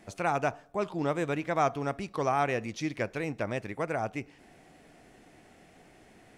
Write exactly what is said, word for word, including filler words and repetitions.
La strada, qualcuno aveva ricavato una piccola area di circa trenta metri quadrati